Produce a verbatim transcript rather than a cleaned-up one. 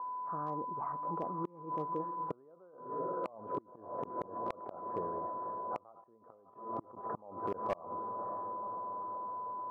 time, yeah, it can get really busy. So the other farms we visited for this podcast series have had to encourage people to come onto their farms.